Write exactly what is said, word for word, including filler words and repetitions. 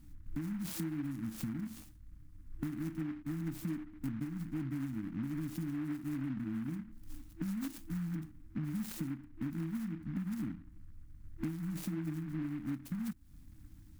In the spirit of the church, and we can undertake a big rebellion, maybe to learn a rebellion, and let's add a mistake of a right behind. And we can have a